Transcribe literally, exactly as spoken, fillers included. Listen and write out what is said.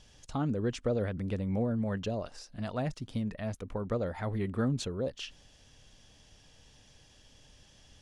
time, the rich brother had been getting more and more jealous, and at last he came to ask the poor brother how he had grown so rich.